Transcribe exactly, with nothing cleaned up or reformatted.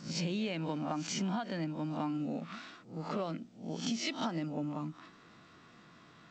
제이 엠번방, 진화된 엠번방, 뭐, 뭐 그런 뭐 디씨판 엠번방